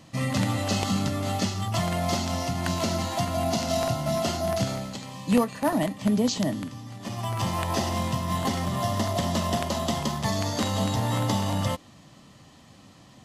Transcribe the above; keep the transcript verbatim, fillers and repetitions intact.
Your current condition.